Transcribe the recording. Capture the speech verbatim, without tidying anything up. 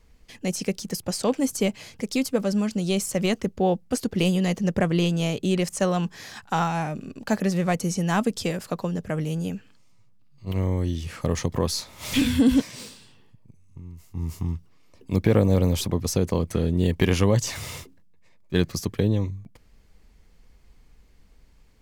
найти какие-то способности. Какие у тебя, возможно, есть советы по поступлению на это направление или в целом, а, как развивать эти навыки, в каком направлении? Ой, хороший вопрос. Ну, первое, наверное, что бы я посоветовал, это не переживать перед поступлением.